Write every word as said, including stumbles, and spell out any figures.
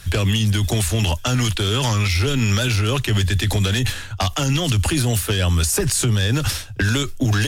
Permis de confondre un auteur, un jeune majeur qui avait été condamné à un an de prison ferme. Cette semaine, le ou les